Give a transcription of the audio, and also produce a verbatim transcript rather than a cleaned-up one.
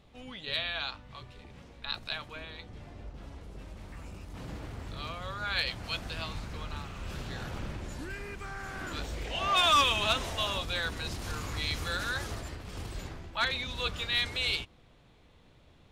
Ooh, yeah. Okay, not that way. Alright, what the hell is going on over here? Whoa! Hello there, Mister Reaver. Why are you looking at me?